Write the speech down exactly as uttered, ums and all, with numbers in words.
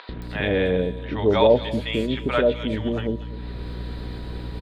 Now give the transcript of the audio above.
é, jogar o suficiente para atingir um ranking.